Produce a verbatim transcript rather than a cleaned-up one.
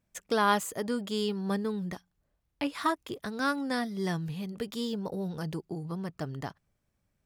class ꯑꯗꯨꯒꯤ ꯃꯅꯨꯡꯗ ꯑꯩꯍꯥꯛꯀꯤ ꯑꯉꯥꯡꯅ ꯂꯝ ꯍꯦꯟꯕꯒꯤ ꯃꯑꯣꯡ ꯑꯗꯨ ꯎꯕ ꯃꯇꯝꯗ